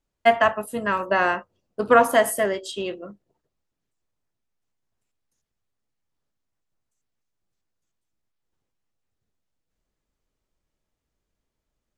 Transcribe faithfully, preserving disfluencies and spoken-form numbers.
etapa final da, do processo seletivo?